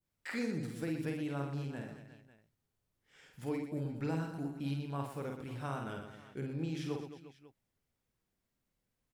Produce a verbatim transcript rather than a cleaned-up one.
Când vei veni la mine? Voi umbla cu inima fără prihană în mijloc